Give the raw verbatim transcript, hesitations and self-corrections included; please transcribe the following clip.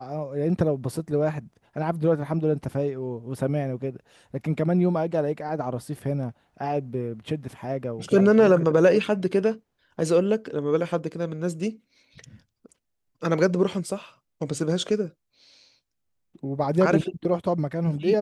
اه يعني انت لو بصيت لواحد، انا عارف دلوقتي الحمد لله انت فايق و- وسامعني وكده، لكن كمان يوم اجي الاقيك قاعد على الرصيف هنا، قاعد ب- بتشد في حاجه المشكله ان وكده انا ممكن. لما بلاقي حد كده، عايز اقول لك لما بلاقي حد كده من الناس دي، انا بجد بروح انصح، ما بسيبهاش كده. وبعديها عارف، بيومين تروح تقعد مكانهم في ديت